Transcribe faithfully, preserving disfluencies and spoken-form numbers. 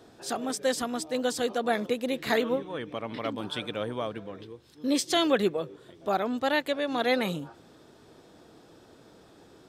समस्ते समस्त सहित बांटिकी खाइबो परंपरा बंचिकी रहिबो आउरी बढ़िबो निश्चय बढ़िबो परंपरा केबे मरे नहीं।